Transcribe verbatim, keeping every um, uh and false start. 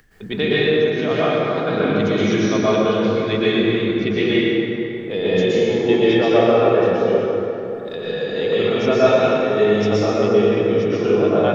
Bir de şu an geçiş zamanlarında fideli eşyalarla ekonomik zaten insanlarla birlikte görüşmüşler.